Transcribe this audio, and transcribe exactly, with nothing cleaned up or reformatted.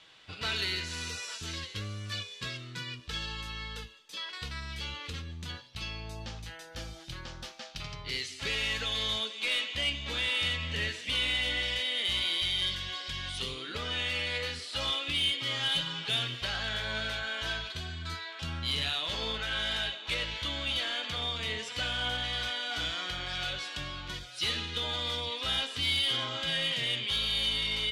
Espero que te encuentres bien, solo eso vine a cantar. Y ahora que tú ya no estás, siento vacío en mí.